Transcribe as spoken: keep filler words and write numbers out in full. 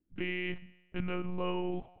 be in the low